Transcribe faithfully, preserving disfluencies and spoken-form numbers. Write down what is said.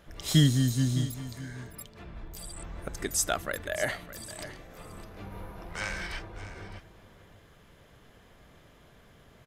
That's good stuff right there.